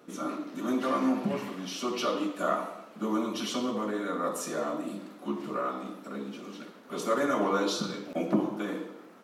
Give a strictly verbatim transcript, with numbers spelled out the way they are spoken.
Diventeranno un posto di socialità dove non ci sono barriere razziali, culturali, religiose. Questa arena vuole essere un ponte